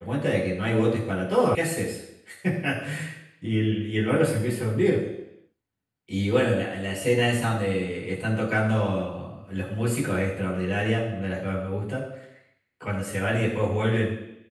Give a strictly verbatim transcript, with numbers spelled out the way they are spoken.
cuenta de que no hay botes para todo. ¿Qué haces? y, el, y el barco se empieza a hundir. Y bueno, la, la escena esa donde están tocando los músicos es extraordinaria, una de las que más me gusta. Cuando se van y después vuelven